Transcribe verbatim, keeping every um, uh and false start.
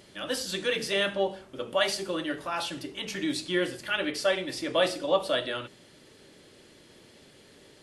Now this is a good example with a bicycle in your classroom to introduce gears. It's kind of exciting to see a bicycle upside down.